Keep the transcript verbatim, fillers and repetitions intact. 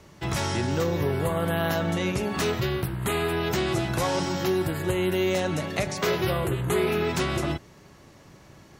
You know the one I mean. According to this lady and the experts all agree.